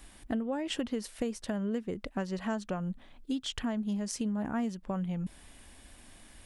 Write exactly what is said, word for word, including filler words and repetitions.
And why should his face turn livid, as it has done, each time he has seen my eyes upon him?